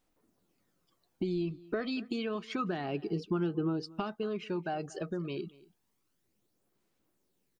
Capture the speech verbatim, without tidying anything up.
The Bertie Beetle show bag is one of the most popular show bags ever made.